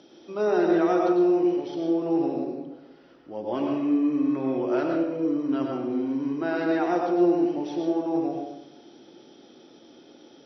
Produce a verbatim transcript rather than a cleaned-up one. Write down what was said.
مانعة حصونهم وظنوا أنهم مانعتهم حصونهم